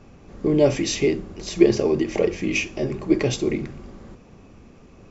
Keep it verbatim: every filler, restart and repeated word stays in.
Nonya Fish Head Sweet and Sour Deep Fried Fish and Kuih Kasturi